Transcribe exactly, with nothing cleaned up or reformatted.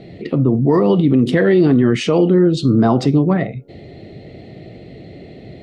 of the world you've been carrying on your shoulders melting away.